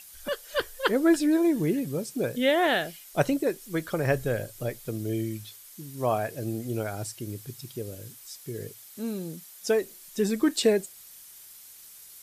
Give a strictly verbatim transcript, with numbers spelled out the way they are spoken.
It was really weird, wasn't it? Yeah. I think that we kind of had the like the mood right, and you know, asking a particular spirit. Mm. So there's a good chance